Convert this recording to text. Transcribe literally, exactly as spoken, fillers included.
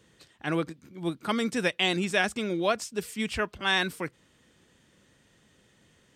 And we're, we're coming to the end. He's asking, what's the future plan for